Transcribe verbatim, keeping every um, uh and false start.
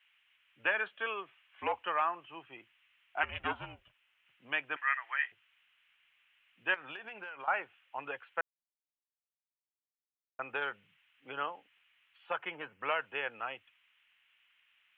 there is still flocked around Sufi, and he doesn't make them run away. They're living their life on the expense, and they're, you know, sucking his blood day and night.